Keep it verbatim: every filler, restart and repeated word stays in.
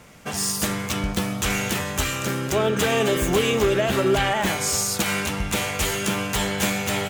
Wondering if we would ever last.